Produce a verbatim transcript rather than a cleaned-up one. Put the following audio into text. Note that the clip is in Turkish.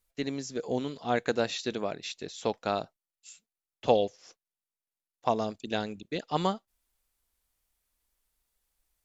karakterimiz ve onun arkadaşları var işte Sokka, Toph falan filan gibi ama